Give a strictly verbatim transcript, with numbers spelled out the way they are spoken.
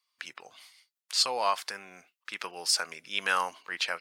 people. So often, people will send me an email, reach out